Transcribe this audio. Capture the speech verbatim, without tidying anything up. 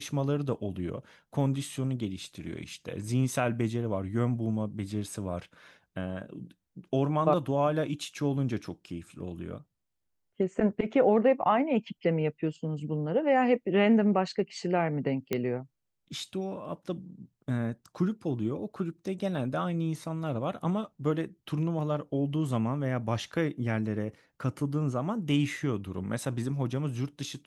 çalışmaları da oluyor. Kondisyonu geliştiriyor işte. Zihinsel beceri var, yön bulma becerisi var. Ee, Ormanda doğayla iç içe olunca çok keyifli oluyor. Kesin. Peki orada hep aynı ekiple mi yapıyorsunuz bunları veya hep random başka kişiler mi denk geliyor? İşte o hatta e, kulüp oluyor. O kulüpte genelde aynı insanlar var ama böyle turnuvalar olduğu zaman veya başka yerlere katıldığın zaman değişiyor durum. Mesela bizim hocamız yurt dışı